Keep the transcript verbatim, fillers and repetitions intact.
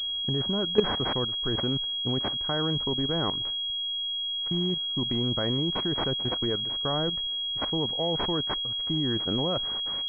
And is not this the sort of prison in which the tyrant will be bound? He, who being by nature such as we have described, is full of all sorts of fears and lusts,